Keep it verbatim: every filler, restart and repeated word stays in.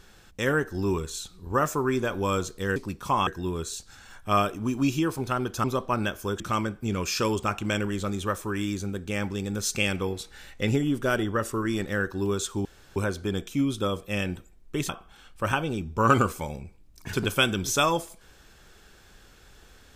Eric Lewis, referee that was Eric Lewis. Uh, we, we hear from time to time up on Netflix, comment, you know, shows, documentaries on these referees and the gambling and the scandals. And here you've got a referee in Eric Lewis who, who has been accused of and basically for having a burner phone to defend himself